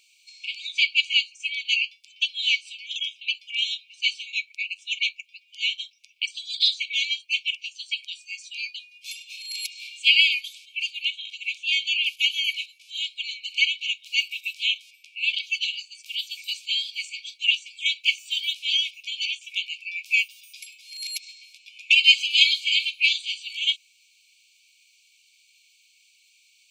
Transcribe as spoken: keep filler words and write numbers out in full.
Renuncia al jefe oficial de Ejecutivo en Sonora, vinculado a un proceso de vaca elegida y perpetuado. Estuvo dos semanas de permiso sin goce de sueldo. Sale a luz público una fotografía del alcalde de Navojoa con el dinero para poder caminar. Los regidores desconocen su estado de salud, pero aseguran que solo va la mitad de la semana a trabajar. El vecindad serán empleados de Sonora.